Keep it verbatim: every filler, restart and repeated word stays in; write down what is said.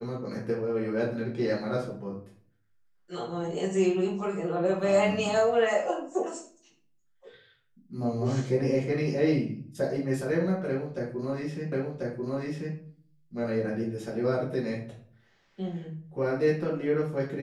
con este juego, yo voy a tener que llamar a soporte. No, y así Luis, porque no le No, pegas ni a no, una de las cosas. no, es que, ni- es que, ni- ey, o sea, y me sale una pregunta que uno dice, pregunta que uno dice, bueno, y a ti te salió arte en esta. Ujú. ¿Cuál de estos libros fue escrito?